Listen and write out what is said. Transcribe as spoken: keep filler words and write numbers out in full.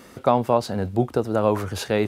Canvas en het boek dat we daarover geschreven